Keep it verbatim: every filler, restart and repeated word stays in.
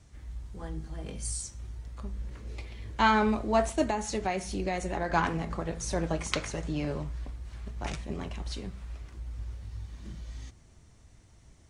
one place. Cool. Um, what's the best advice you guys have ever gotten that sort of, sort of like sticks with you with life and like helps you?